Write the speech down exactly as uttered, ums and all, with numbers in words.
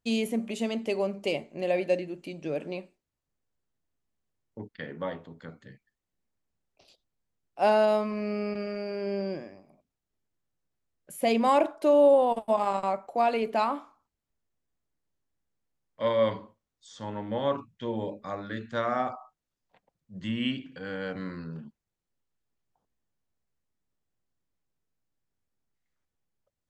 semplicemente con te nella vita di tutti i giorni. Ok, vai, tocca a te. Ehm, sei morto a quale età? Uh, sono morto all'età di ehm,